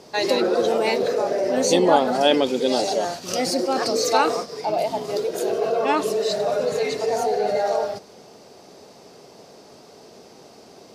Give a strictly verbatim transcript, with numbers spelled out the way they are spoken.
Moment. Immer einmal gewinnen. Ja, c'est pas ton ça. Aber er hat ja nichts gesagt.